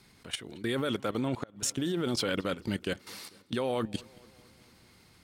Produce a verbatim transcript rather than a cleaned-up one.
person. Det är väldigt, även om hon själv beskriver den så är det väldigt mycket jag